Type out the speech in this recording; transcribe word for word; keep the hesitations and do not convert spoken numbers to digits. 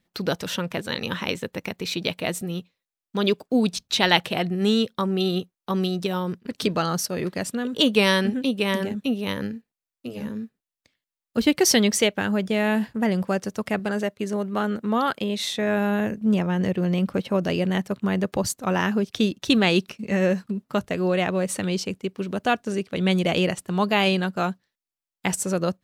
tudatosan kezelni a helyzeteket, és igyekezni mondjuk úgy cselekedni, ami, ami így a... Kibalanszoljuk ezt, nem? Igen, uh-huh. igen, igen, igen, igen. Úgyhogy köszönjük szépen, hogy velünk voltatok ebben az epizódban ma, és uh, nyilván örülnénk, hogy odaírnátok majd a poszt alá, hogy ki, ki melyik uh, kategóriába vagy személyiségtípusba tartozik, vagy mennyire érezte magáénak a, ezt az adott